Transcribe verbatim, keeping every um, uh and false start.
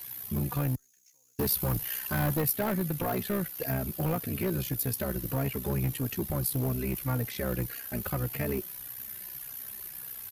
Mooncoin this one. Uh, they started the brighter, um, O'Loughlin Gills, I should say, started the brighter, going into a two points to one lead from Alex Sheridan and Conor Kelly.